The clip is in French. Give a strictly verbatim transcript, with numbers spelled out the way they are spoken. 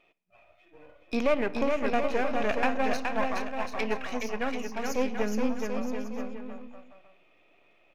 Il est le cofondateur de Havas point org et le président du conseil de Moon.